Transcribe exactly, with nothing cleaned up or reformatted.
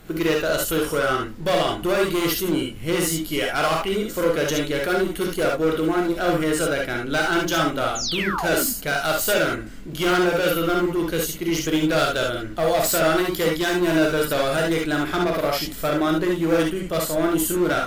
بگرێتە ئەستۆی خۆیان. بەڵام دوای گەیشتنی هێزێکی عێراقی فڕۆکە جەنگیەکانی تورکیا بردومانی ئەو هێزە دەکەن. لە ئەنجامدا دوو کەس کە ئەفسەرن گیان لەبەست دەدەن و دوو کەسی تریش بریندار دەبن. ئەو ئەفسەرانەی کە گیانیان لەبەستەوە هەر یەک لە محەممەد ڕاشید فەرماندەی لیوای دوی پاسەوانی سنوورە